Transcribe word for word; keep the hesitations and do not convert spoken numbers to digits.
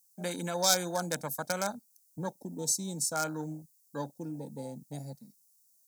ɗe ina wawi wonde to fatala nokkuɗo sin salum ɗo kulle ɗe nehete.